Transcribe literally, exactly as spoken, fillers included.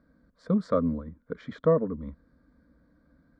so suddenly that she startled me.